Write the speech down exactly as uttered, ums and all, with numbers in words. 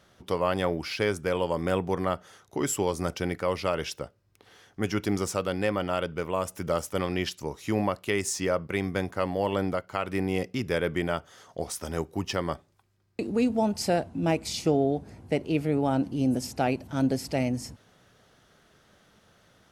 putovanja u šest delova Melbourna koji su označeni kao žarišta. Međutim, za sada nema naredbe vlasti da stanovništvo Huma, Caseyja, Brimbanka, Morlanda, Kardinije i Derebina ostane u kućama. We want to make sure that everyone in the state understands